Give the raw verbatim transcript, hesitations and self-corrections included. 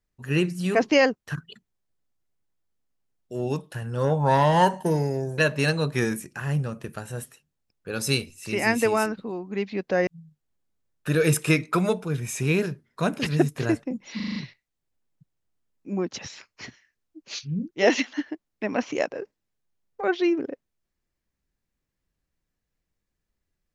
gives you Castiel. three. Puta, no mates. Ya tengo que decir. Ay, no, te pasaste. Pero sí, sí, Sí, sí, I'm the sí, one sí. who grips you tight. Pero es que, ¿cómo puede ser? ¿Cuántas veces te las... Muchas. ¿Mm? Ya, demasiadas. Horrible.